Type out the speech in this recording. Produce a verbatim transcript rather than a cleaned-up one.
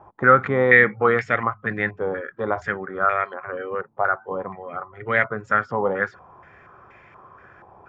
Creo que voy a estar más pendiente de, de la seguridad a mi alrededor para poder mudarme y voy a pensar sobre eso.